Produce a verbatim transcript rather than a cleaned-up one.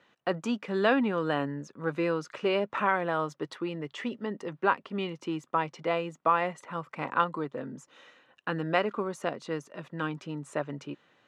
A decolonial lens reveals clear parallels between the treatment of black communities by today's biased healthcare algorithms and the medical researchers of nineteen seventy.